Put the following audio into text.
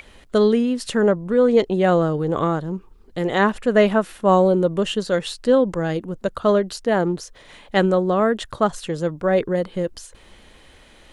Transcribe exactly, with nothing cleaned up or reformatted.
The leaves turn a brilliant yellow in autumn, and after they have fallen, the bushes are still bright with the colored stems and the large clusters of bright red hips.